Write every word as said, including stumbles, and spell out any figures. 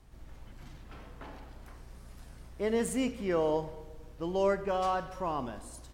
In Ezekiel, the Lord God promised,